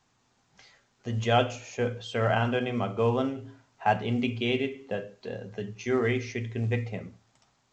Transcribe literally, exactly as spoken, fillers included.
The judge, Sir Anthony McGowan, had indicated that uh, the jury should convict him.